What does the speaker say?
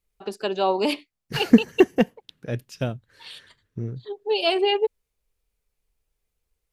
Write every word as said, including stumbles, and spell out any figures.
वापस कर जाओगे। अच्छा। हम्म। भाई ऐसे ऐसे